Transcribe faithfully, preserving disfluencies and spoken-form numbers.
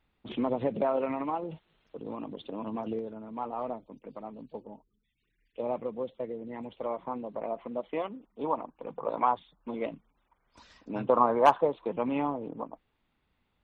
Pues más ajetreado de lo normal, porque bueno, pues tenemos más lío de lo normal ahora, preparando un poco toda la propuesta que veníamos trabajando para la fundación, y bueno, pero por lo demás, muy bien. Un entorno de viajes, que es lo mío, y bueno,